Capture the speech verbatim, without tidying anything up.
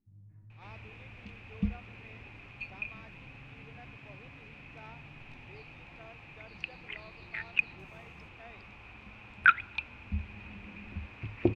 आधुनिक मिजोरम में सामाजिक जीवनक बहुत हिस्सा बेसीतर चर्चक लगपास घुमैत छै।